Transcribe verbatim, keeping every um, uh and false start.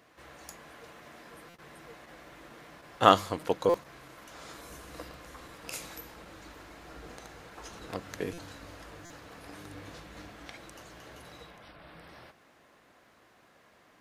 Ah, un poco. Ok.